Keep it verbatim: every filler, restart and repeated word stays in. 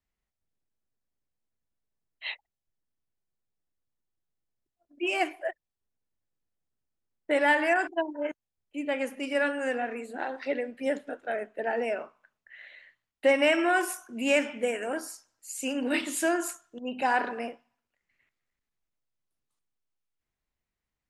Diez. Te la leo otra vez. Quita que estoy llorando de la risa. Ángel, empieza otra vez, te la leo. Tenemos diez dedos, sin huesos ni carne.